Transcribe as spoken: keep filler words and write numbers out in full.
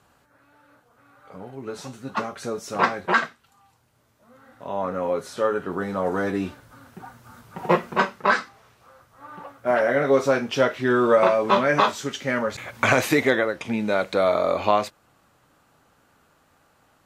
Oh, listen to the ducks outside. Oh no, it started to rain already. Alright, I'm going to go outside and check here. Uh, we might have to switch cameras. I think I got to clean that uh, hospital.